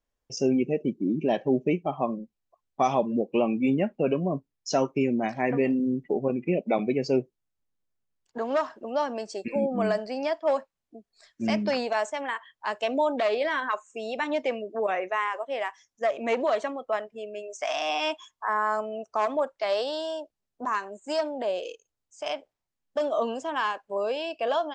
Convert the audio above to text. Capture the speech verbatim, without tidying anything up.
Sư như thế thì chỉ là thu phí hoa hồng hoa hồng một lần duy nhất thôi đúng không? Sau khi mà hai Đúng, bên phụ huynh ký hợp đồng với gia sư. đúng rồi, đúng rồi, mình chỉ Ừ, thu một ừ, lần duy nhất thôi. ừ, Sẽ tùy vào xem là à, cái môn đấy là học phí bao nhiêu tiền một buổi, và có thể là dạy mấy buổi trong một tuần thì mình sẽ à, có một cái bảng riêng để sẽ tương ứng xem là với cái lớp